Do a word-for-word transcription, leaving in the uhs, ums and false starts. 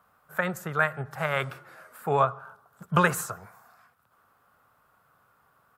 fancy Latin tag for blessing.